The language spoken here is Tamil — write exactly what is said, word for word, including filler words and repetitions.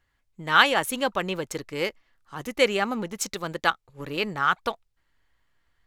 நாய் அசிங்கம் பண்ணி வச்சிருக்கு, அது தெரியாம மிதிச்சிட்டு வந்துட்டான், ஒரே நாத்தம்.